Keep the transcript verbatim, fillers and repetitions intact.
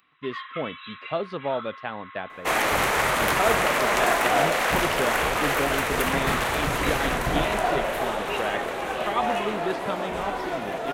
this point, because of all the talent that they have, because of the fact that Nick Bosa is going to demand a gigantic contract, probably this coming offseason.